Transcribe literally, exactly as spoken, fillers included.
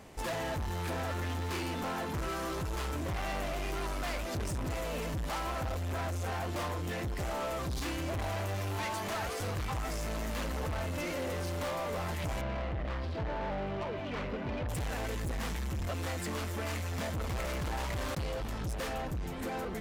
Steph Curry be my roommate. Just me all across, I won't negotiate. Fix price so awesome, new ideas for our headshots. Oh yeah, put me a ten out of ten, a man to a friend, never made like him. Steph Curry